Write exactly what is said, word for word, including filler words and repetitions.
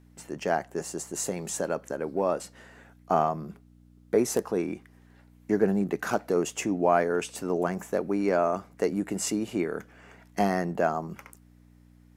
The jack, this is the same setup that it was. Um, basically, you're going to need to cut those two wires to the length that we uh, that you can see here, and um,